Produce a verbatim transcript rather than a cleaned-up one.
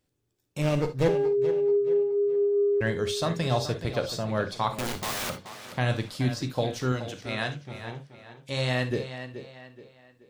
And there, or something else I picked up somewhere talking about kind of the cutesy culture in Japan. And